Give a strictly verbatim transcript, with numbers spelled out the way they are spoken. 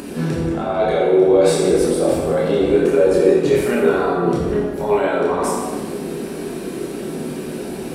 I got to watch some stuff working, but that's a bit different. Um, only at the master.